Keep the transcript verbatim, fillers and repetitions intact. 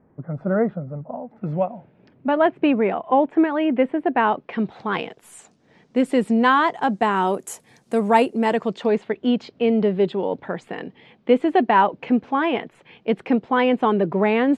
considerations involved as well. But let's be real. Ultimately, this is about compliance. This is not about the right medical choice for each individual person. This is about compliance. It's compliance on the grand